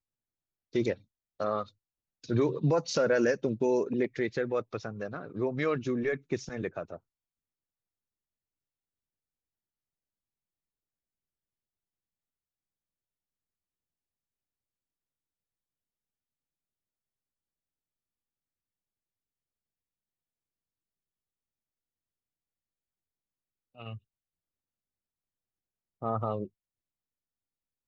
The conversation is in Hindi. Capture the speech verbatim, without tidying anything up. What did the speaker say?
ठीक है। अ, रो बहुत सरल है, तुमको लिटरेचर बहुत पसंद है ना। रोमियो और जूलियट किसने लिखा था? हाँ हाँ हाँ।